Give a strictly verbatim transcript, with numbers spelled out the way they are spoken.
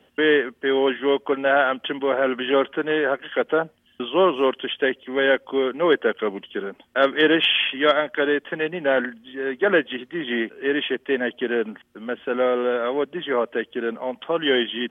پێوە ژۆکردنا ئەم چم بۆ هەلبژۆرتنێ حقیقەتەن زۆر زۆر تشتێک وەیە نەوەیتە قبولکردن ئەم ئێرش یا ئەنقەرێتنێ نینە گەلە جیهدیژی ئێرشێ تێنەکردن مەسەلا ئەوە دیژی هاتەکردن ئەنتالیایژی